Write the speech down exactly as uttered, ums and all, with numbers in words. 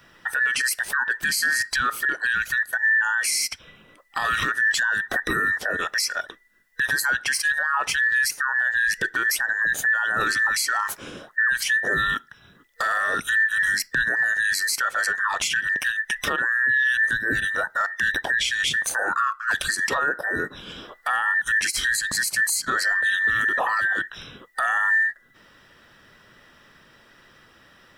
I just felt that this is definitely the fast. I have enjoyed preparing for the episode. Because I just been watching these film movies, but they're telling from that I was myself. And if you were, uh, in, in these bigger movies and stuff as I watched it, and kind of reinvigorating that, that big appreciation for uh, like his entire career, um, and just his existence as a man in Hollywood. Um,